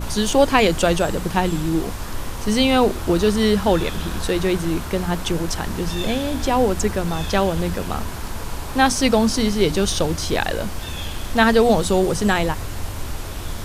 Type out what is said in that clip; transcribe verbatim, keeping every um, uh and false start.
直说他也拽拽的不太理我，只是因为我就是厚脸皮，所以就一直跟他纠缠，就是哎、欸、教我这个嘛，教我那个嘛。那试公试一试也就熟起来了。那他就问我说我是哪里来，